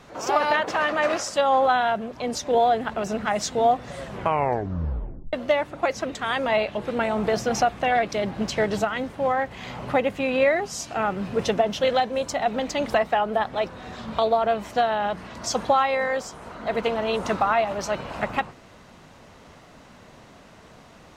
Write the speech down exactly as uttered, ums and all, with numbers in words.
So at that time, I was still um, in school, and I was in high school. Um. I lived there for quite some time. I opened my own business up there. I did interior design for quite a few years, um, which eventually led me to Edmonton, because I found that like a lot of the suppliers, everything that I needed to buy, I was like, I kept